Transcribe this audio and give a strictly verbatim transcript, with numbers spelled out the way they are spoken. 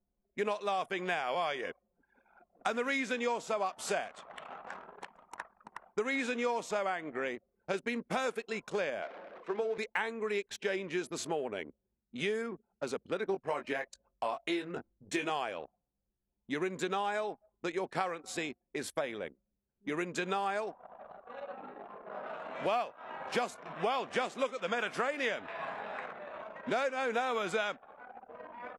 You're not laughing now, are you? And the reason you're so upset, the reason you're so angry, has been perfectly clear from all the angry exchanges this morning. You, as a political project, are in denial. You're in denial that your currency is failing. You're in denial. Well, just well, just look at the Mediterranean. No, no, no. As a